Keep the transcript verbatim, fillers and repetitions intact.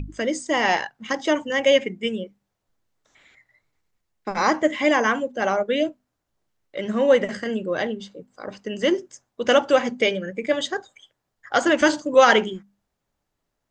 فلسه محدش يعرف ان انا جايه في الدنيا. فقعدت اتحايل على عمو بتاع العربيه ان هو يدخلني جوه، قال لي مش هينفع. رحت نزلت وطلبت واحد تاني، ما انا كده كده مش هدخل اصلا، ما ينفعش ادخل جوه على رجلي.